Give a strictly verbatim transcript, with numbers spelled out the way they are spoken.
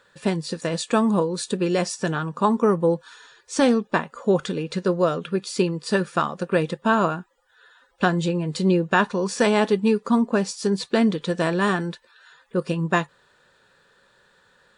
the defence of their strongholds to be less than unconquerable, sailed back haughtily to the world which seemed so far the greater power. Plunging into new battles, they added new conquests and splendour to their land. Looking back